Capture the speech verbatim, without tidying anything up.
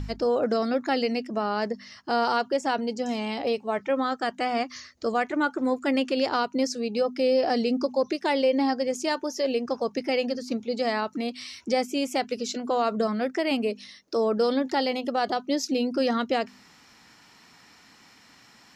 तो डाउनलोड कर लेने के बाद आपके सामने जो है एक वाटर मार्क आता है। तो वाटर मार्क रिमूव करने के लिए आपने उस वीडियो के लिंक को कॉपी कर लेना है। अगर जैसे आप उस लिंक को कॉपी करेंगे तो सिंपली जो है आपने जैसे इस एप्लीकेशन को आप डाउनलोड करेंगे तो डाउनलोड कर लेने के बाद आपने उस लिंक को यहाँ पे